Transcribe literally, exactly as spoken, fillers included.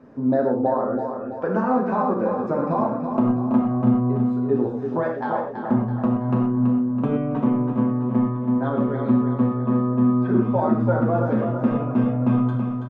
metal bars, but not on top of it. It's on top. It's, it'll fret out. Now it's bringing too far to start buzzing.